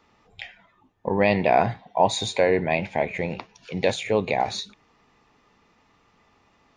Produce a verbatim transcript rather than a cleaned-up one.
Orenda also started manufacturing industrial gas.